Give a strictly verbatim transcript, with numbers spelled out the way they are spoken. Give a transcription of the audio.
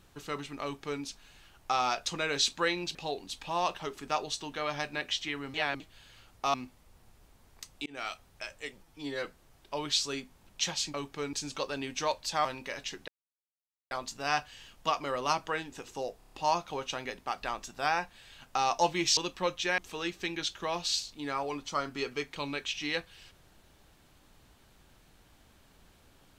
refurbishment opens. Uh, Tornado Springs, Paultons Park, hopefully that will still go ahead next year in Miami. Um, you know, uh, it, you know, obviously Chessington opens and got their new drop tower and get a trip down to there. Black Mirror Labyrinth at Thorpe Park, I will try and get back down to there. Uh, obviously, other project, fully fingers crossed. You know, I want to try and be at VidCon next year.